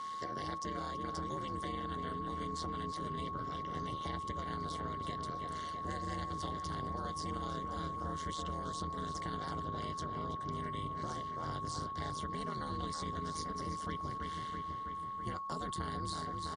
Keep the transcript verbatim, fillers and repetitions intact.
They have to, uh, you know, it's a moving van, and they're moving someone into a neighborhood, and they have to go down this road to get to it. That, that happens all the time. Or it's, you know, a, a grocery store or something that's kind of out of the way. It's a rural community. Right. Uh, this is a pass-through. But you don't normally see them. It's, it's infrequent. You know, other times,